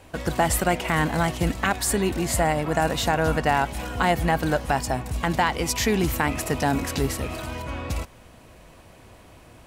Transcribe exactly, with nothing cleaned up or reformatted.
the best that I can, and I can absolutely say, without a shadow of a doubt, I have never looked better. And that is truly thanks to Derm Exclusive.